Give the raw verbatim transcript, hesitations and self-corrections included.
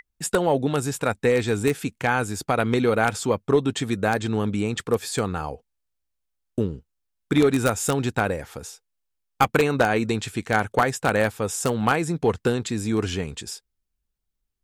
Estão algumas estratégias eficazes para melhorar sua produtividade no ambiente profissional. um. Priorização de tarefas. Aprenda a identificar quais tarefas são mais importantes e urgentes.